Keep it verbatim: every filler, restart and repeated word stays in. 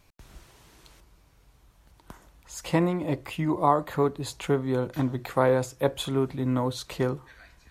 Scanning a Q R code is trivial and requires absolutely no skill.